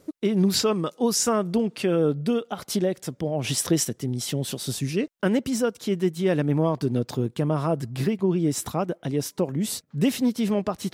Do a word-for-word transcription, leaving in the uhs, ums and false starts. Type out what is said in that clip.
Et nous sommes au sein donc de Artilect pour enregistrer cette émission sur ce sujet. Un épisode qui est dédié à la mémoire de notre camarade Grégory Estrade, alias Torlus, définitivement parti